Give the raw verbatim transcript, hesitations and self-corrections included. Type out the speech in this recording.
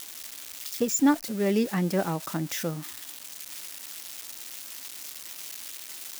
It's not really under our control.